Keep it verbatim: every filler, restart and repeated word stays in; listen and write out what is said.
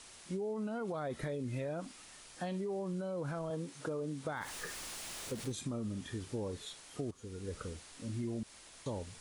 You all know why I came here, and you all know how I'm going back." At this moment his voice faltered a little, and he almost sobbed.